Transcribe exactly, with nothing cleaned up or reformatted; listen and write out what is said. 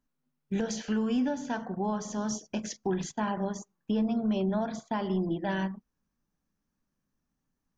Los fluidos acuosos expulsados tienen menor salinidad.